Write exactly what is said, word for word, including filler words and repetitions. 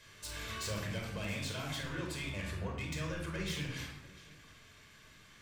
Self-conducted by Anson Auction Realty, and for more detailed information,